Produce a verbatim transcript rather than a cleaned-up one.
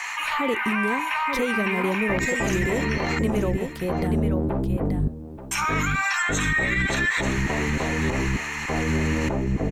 harĩ inya kĩa igana rĩa mĩrongo ĩrĩ nĩ mĩrongo kenda nĩ mĩrongo kenda.